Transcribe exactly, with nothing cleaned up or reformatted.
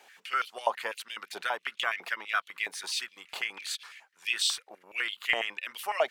Perth Wildcats member today. Big game coming up against the Sydney Kings this weekend. And before I